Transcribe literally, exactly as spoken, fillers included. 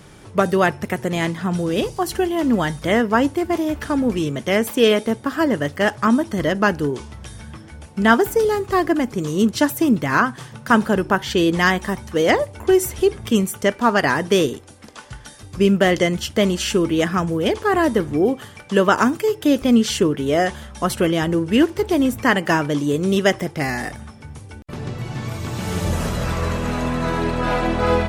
බදු අර්ථකථනයන් හමුවේ ඔස්ට්‍රේලියානුවන්ට වෛද්‍යවරයෙක් හමුවීමට සියයට පහළවක අමතර බදු. නවසීලන්ත අගමැතිනි ජසින්ඩා කම්කරු පක්ෂයේ නායකත්වය ක්‍රිස් හිප්කින්ස්ට පවරා දේ. විම්බල්ඩන් ටෙනිස් ශූරිය හමුවේ පරාද වූ ලොව අංක එකේ ටෙනිස් ශූරිය ඔස්ට්‍රේලියානු විවෘත ටෙනිස් තරගාවලියෙන් නිවතට.